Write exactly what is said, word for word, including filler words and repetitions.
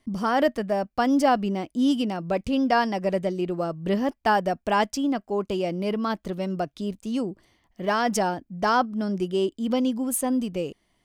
ಭಾರತದ ಪಂಜಾಬಿನ ಈಗಿನ ಬಠಿಂಡಾ ನಗರದಲ್ಲಿರುವ ಬೃಹತ್ತಾದ ಪ್ರಾಚೀನ ಕೋಟೆಯ ನಿರ್ಮಾತೃವೆಂಬ ಕೀರ್ತಿಯು ರಾಜ ದಾಬ್‌ನೊಂದಿಗೆ ಇವನಿಗೂ ಸಂದಿದೆ.